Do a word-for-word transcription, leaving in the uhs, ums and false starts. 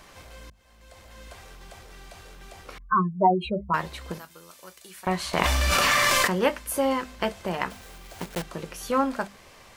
А, да, еще парочку забыла. От Yves Rocher. Коллекция Эте. Это коллекцион, как